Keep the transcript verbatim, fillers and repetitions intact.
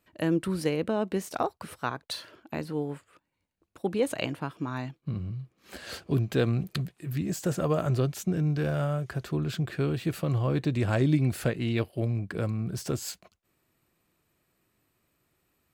Ähm, du selber bist auch gefragt. Also probier's einfach mal. Mhm. Und ähm, wie ist das aber ansonsten in der katholischen Kirche von heute, die Heiligenverehrung? Ähm, ist das